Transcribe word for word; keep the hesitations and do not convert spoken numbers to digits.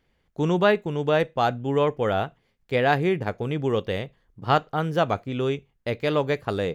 কোনোবাই কোনোবাই পাতবোৰৰ পৰা কেৰাহীৰ ঢাকনিবোৰতে ভাত আঞ্জা বাকি লৈ একেলগে খালে